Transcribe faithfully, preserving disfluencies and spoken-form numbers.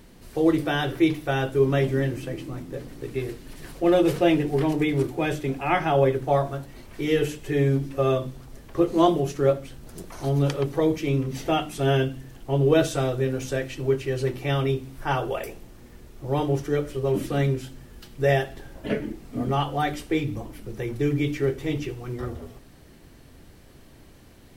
forty-five to fifty-five through a major intersection like that. They did. One other thing that we're going to be requesting our highway department is to uh, put rumble strips on the approaching stop sign on the west side of the intersection, which is a county highway. Rumble strips are those things that are not like speed bumps, but they do get your attention when you're